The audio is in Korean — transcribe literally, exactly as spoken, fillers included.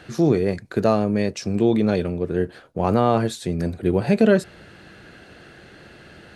후에 그다음에 중독이나 이런 거를 완화할 수 있는 그리고 해결할